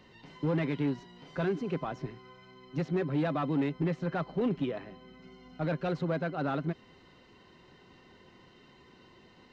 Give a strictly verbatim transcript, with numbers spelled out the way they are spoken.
वो नेगेटिव्स करण सिंह के पास हैं, जिसमें भैया बाबू ने मिनिस्टर का खून किया है। अगर कल सुबह तक अदालत में